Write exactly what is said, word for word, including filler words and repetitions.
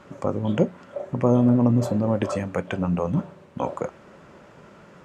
അപ്പോൾ അതുകൊണ്ട് അപ്പോൾ അത് നിങ്ങളൊന്ന് സ്വന്തമായിട്ട് ചെയ്യാൻ പറ്റുന്നുണ്ടോ എന്ന് നോക്കുക.